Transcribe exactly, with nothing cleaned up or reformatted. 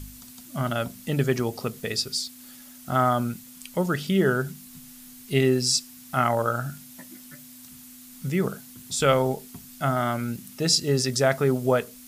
on an individual clip basis. Um, over here is our viewer. So um, this is exactly what